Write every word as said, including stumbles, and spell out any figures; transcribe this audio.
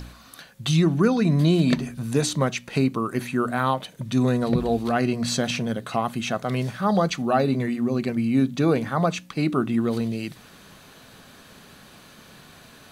Do you really need this much paper if you're out doing a little writing session at a coffee shop? I mean, how much writing are you really going to be doing? How much paper do you really need?